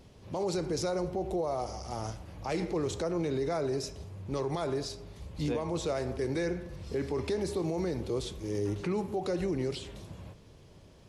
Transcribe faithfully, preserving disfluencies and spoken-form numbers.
Vamos a empezar un poco a, a, a ir por los cánones legales, normales, y sí. vamos a entender el por qué en estos momentos eh, el Club Boca Juniors